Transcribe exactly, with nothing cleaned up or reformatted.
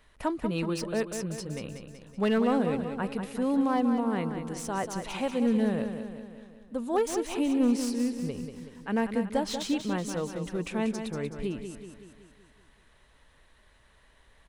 Company was irksome to me. When alone, I could fill my mind with the sights of heaven and earth. The voice of Henry soothed me, and I could thus cheat myself into a transitory peace.